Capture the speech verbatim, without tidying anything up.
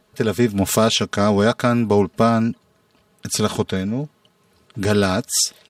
תל אביב, מופע השקה, הוא היה כאן באולפן אצל אחותינו, גלץ.